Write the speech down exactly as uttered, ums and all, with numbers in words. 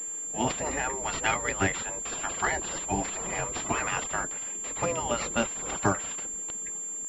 Walsingham was no relation to Sir Francis Walsingham, Spymaster, to Queen Elizabeth the First.